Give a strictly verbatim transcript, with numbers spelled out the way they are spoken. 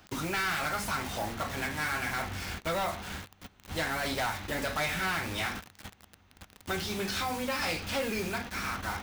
ข้างหน้าแล้วก็สั่งของกับพนักงานนะครับแล้วก็อย่างอะไรอีกอะอย่างจะไปห้างอย่างเงี้ยบางทีมันเข้าไม่ได้แค่ลืมหน้ากากอะ